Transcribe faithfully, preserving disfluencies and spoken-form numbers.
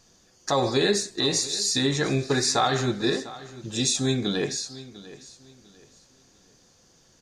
Talvez este seja um presságio de, disse o inglês.